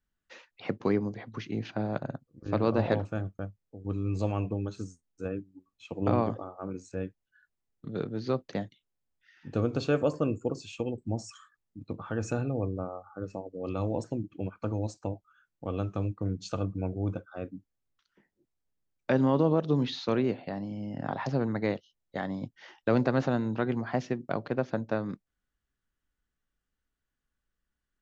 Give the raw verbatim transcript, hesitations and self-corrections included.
بيحبوا ايه وما بيحبوش ايه ف... اه فالوضع حلو. اه فاهم فاهم، والنظام عندهم ماشي ازاي، شغلهم اه بيبقى عامل ازاي. ب- بالظبط يعني. طب انت شايف اصلا فرص الشغل في مصر بتبقى حاجة سهلة ولا حاجة صعبة، ولا هو اصلا بتبقى محتاجة واسطة، ولا انت ممكن تشتغل بمجهودك عادي؟ الموضوع برضو مش صريح يعني، على حسب المجال. يعني لو انت مثلا راجل محاسب او كده فانت